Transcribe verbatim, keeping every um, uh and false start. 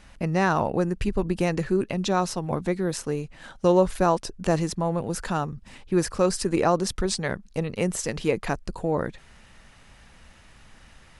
And now, when the people began to hoot and jostle more vigorously, Lolo felt that his moment was come. He was close to the eldest prisoner. In an instant he had cut the cord.